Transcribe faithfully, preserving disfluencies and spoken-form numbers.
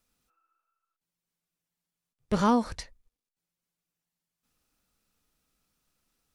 braucht,